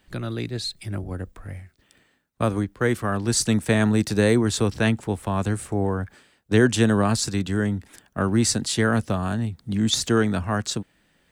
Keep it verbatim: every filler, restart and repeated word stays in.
going to lead us in a word of prayer. Father, we pray for our listening family today. We're so thankful, Father, for their generosity during our recent share-a-thon. You're stirring the hearts of